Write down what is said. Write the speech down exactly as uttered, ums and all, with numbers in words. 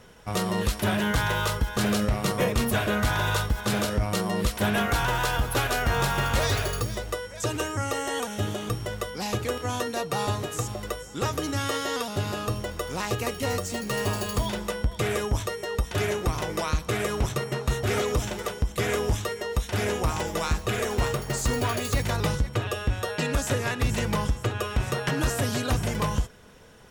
Turn around, turn around, baby, turn around, turn around, turn around, turn around, turn around, like a roundabout. Love me now, like I get you now. Get it wa, get it wa wa, get it wa, get it wa, get it wa, get it wa wa, get it wa. So mommy check a lot, you know say I need it more.